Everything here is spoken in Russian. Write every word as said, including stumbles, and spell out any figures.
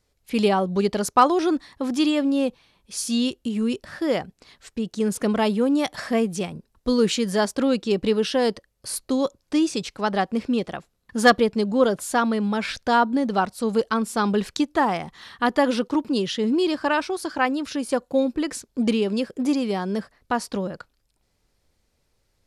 Филиал будет расположен в деревне Си-Юй-Хэ в пекинском районе Хайдянь. Площадь застройки превышает сто тысяч квадратных метров. Запретный город – самый масштабный дворцовый ансамбль в Китае, а также крупнейший в мире хорошо сохранившийся комплекс древних деревянных построек.